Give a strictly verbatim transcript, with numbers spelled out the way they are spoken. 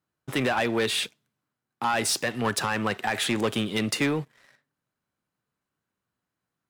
something that I wish I spent more time like actually looking into